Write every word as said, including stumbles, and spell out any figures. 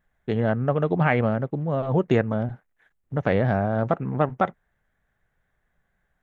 kiểu như là nó nó cũng hay mà nó cũng ờ, hút tiền mà nó phải hả vắt vắt vắt